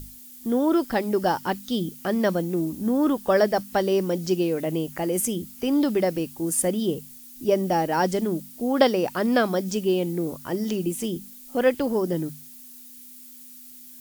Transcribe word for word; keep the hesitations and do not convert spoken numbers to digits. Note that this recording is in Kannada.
ನೂರು ಖಂಡುಗ ಅಕ್ಕಿ ಅನ್ನವನ್ನು ನೂರು ಕೊಳದಪ್ಪಲೆ ಮಜ್ಜಿಗೆಯೊಡನೆ ಕಲೆಸಿ ತಿಂದು ಬಿಡಬೇಕು ಸರಿಯೇ ಎಂದ ರಾಜನು ಕೂಡಲೇ ಅನ್ನ ಮಜ್ಜಿಗೆಯನ್ನು ಅಲ್ಲಿಡಿಸಿ ಹೊರಟು ಹೋದನು.